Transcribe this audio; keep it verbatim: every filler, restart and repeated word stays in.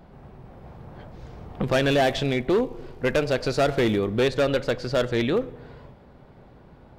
And finally, action need to return success or failure. Based on that success or failure,